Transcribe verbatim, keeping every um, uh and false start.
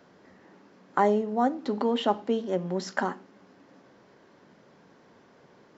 I want to go shopping in Muscat